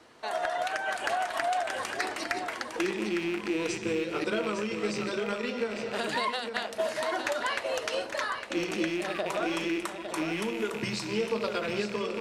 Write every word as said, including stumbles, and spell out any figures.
Y, y, y este, Andrea Manrique se cayó una gringa. Y, y, y, y un bisnieto, tataranieto